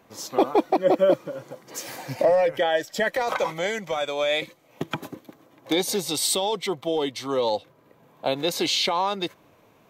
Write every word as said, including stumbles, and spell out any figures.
It's not. All right, guys, check out the moon, by the way. This is a Soldier Boy drill, and this is Sean, the